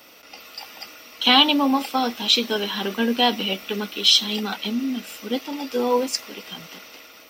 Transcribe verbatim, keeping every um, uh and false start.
ކައިނިމުމަށްފަހު ތަށިދޮވެ ހަރުގަނޑުގައި ބެހެއްޓުމަކީ ޝައިމާ އެންމެ ފުރަތަމަ ދުވަހުވެސް ކުރި ކަންތައް